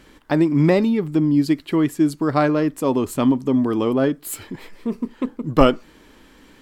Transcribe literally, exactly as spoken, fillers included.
I think many of the music choices were highlights, although some of them were lowlights. But